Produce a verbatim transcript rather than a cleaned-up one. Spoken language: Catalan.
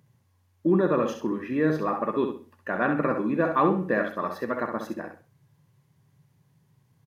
Una de les crugies l'ha perdut, quedant reduïda a un terç de la seva capacitat.